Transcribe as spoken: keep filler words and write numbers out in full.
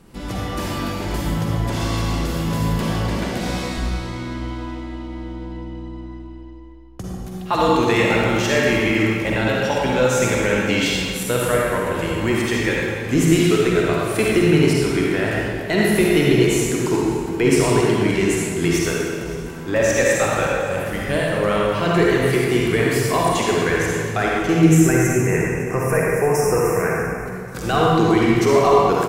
Hello, today I'm going to share with you another popular Singaporean dish, stir-fried broccoli with chicken. This dish will take about fifteen minutes to prepare and fifteen minutes to cook based on the ingredients listed. Let's get started. I prepared around one hundred fifty grams of chicken breast by thinly slicing them, perfect for stir-fry. Now to really draw out the